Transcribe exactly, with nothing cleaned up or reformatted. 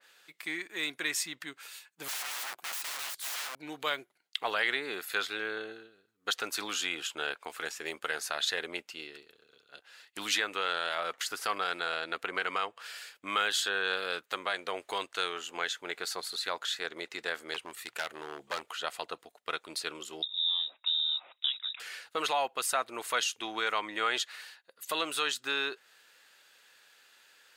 e que, em princípio, no banco. Alegre fez-lhe bastantes elogios na conferência de imprensa à Shermit, e, elogiando a, a prestação na, na, na primeira mão, mas uh, também dão conta os meios de comunicação social que Shermit deve mesmo ficar no banco. Já falta pouco para conhecermos o... Vamos lá ao passado no fecho do Euro Milhões. Falamos hoje de